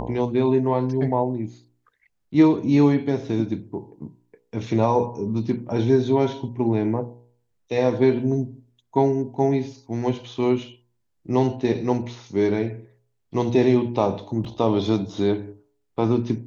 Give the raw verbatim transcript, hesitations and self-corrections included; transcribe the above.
a opinião dele e não há nenhum Sim. mal nisso. E eu, e eu aí pensei, tipo, afinal, do tipo, às vezes eu acho que o problema tem a ver muito com, com isso, com as pessoas não, ter, não perceberem, não terem o tato, como tu estavas a dizer, para do tipo.